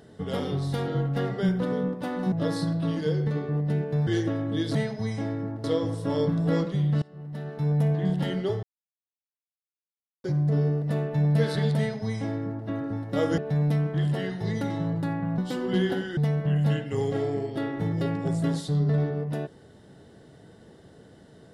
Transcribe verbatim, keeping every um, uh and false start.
Place du maître à ce qu'il est, et les oui, enfants prodiges. Il dit non, mais il dit oui, avec, il dit oui, sous les hues, il dit non au professeur.